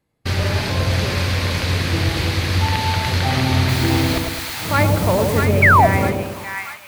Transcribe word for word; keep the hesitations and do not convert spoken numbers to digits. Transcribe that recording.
Quite cold today, guys.